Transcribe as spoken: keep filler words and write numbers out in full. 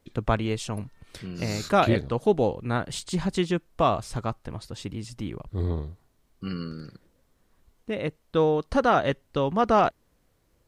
とバリエーション、うんえー、が、えっと、ほぼな ななじゅうはちじゅっパーセント 下がってますとシリーズ D は、うんうん、でえっとただえっとまだ